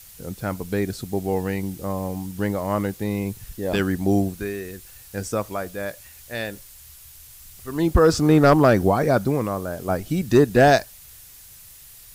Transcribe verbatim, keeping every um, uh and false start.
in Tampa Bay, the Super Bowl ring, um, Ring of Honor thing. Yeah. They removed it and stuff like that. And for me personally, I'm like, why y'all doing all that? Like, he did that